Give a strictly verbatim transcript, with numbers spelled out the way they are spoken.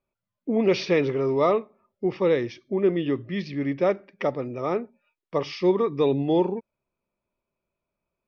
Un ascens gradual ofereix una millor visibilitat cap endavant per sobre del morro.